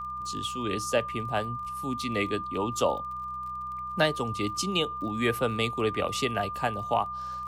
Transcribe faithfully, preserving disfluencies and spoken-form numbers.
指数也是在平盘附近的一个游走。那总结今年五月份美股的表现来看的话，